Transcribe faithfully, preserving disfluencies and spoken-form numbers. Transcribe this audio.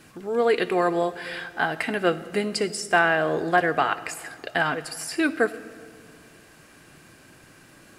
really adorable, uh, kind of a vintage style letterbox. Uh, it's super